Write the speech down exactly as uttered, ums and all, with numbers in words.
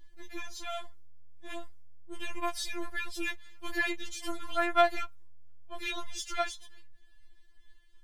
So, yeah, we never got to see her real estate. Okay, did you turn the light back up? Okay, let me just try.